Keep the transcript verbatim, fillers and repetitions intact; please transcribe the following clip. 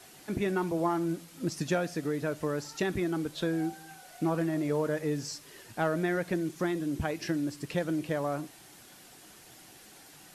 Champion number one, Mister Joe Segrito for us. Champion number two, not in any order, is our American friend and patron, Mister Kevin Keller.